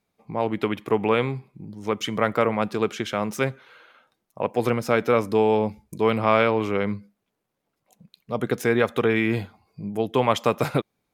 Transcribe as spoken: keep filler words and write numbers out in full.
Mal by to byť problém. S lepším brankárom máte lepšie šance. Ale pozrieme sa aj teraz do, do en há el, že napríklad séria, v ktorej bol Tomáš Tatar